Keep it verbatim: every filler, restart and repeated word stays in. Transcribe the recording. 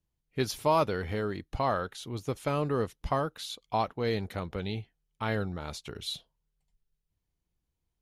His father, Harry Parkes, was the founder of Parkes, Otway and Company, ironmasters.